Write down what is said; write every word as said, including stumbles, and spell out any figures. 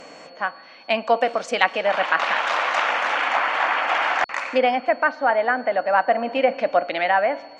Está en COPE por si la quiere repasar. Miren, este paso adelante lo que va a permitir es que por primera vez